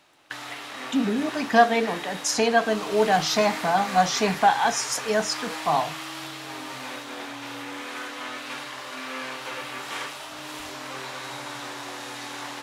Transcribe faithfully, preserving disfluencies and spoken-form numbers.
Die Lyrikerin und Erzählerin Oda Schäfer war Schäfer-Asts erste Frau.